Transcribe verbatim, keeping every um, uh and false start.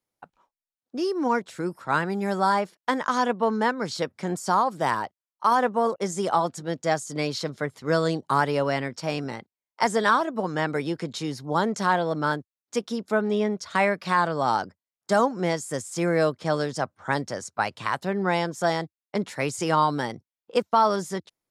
Need more true crime in your life? An Audible membership can solve that. Audible is the ultimate destination for thrilling audio entertainment. As an Audible member, you could choose one title a month to keep from the entire catalog. Don't miss The Serial Killer's Apprentice by Katherine Ramsland and Tracy Ullman. It follows the